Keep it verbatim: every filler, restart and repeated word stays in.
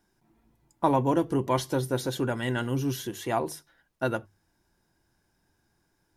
Elabora propostes d'assessorament en usos socials, adaptades